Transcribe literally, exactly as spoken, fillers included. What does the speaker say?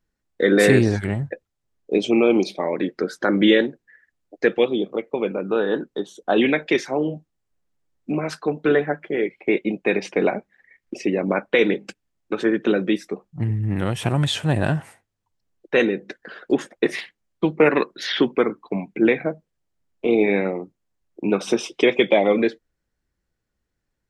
Él Sí, es, ok. es uno de mis favoritos. También te puedo seguir recomendando de él. Es, hay una que es aún más compleja que, que Interestelar y se llama Tenet. No sé si te la has visto. Mm, No, esa no me suena de nada. Tenet. Uf, es súper, súper compleja. Eh, no sé si quieres que te haga un